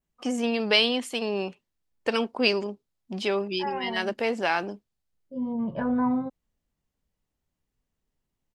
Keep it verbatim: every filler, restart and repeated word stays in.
rockzinho bem assim, tranquilo de ouvir, não é nada É, pesado. sim, eu não.